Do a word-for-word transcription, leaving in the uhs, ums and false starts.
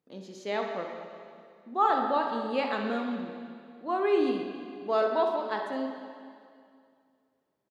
Nhyehyɛe kor. Bɔɔlobɔ nyɛ amambu. Wɔreyi bɔɔlobɔfo aten